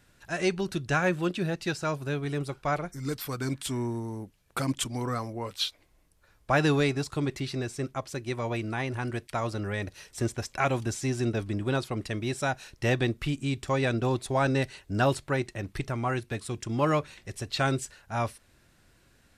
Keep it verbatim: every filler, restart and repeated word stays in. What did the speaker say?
are able to dive. Won't you hurt yourself there, Williams Okpara? Let for them to come tomorrow and watch. By the way, this competition has seen Absa give away nine hundred thousand rand since the start of the season. There have been winners from Tembisa, Durban, P E, Thohoyandou, Tshwane, Nelspruit and Pietermaritzburg. So tomorrow it's a chance of